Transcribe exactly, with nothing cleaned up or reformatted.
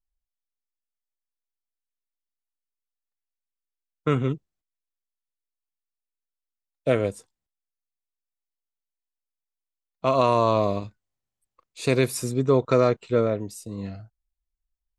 Hı hı. Evet. Aa, şerefsiz bir de o kadar kilo vermişsin ya.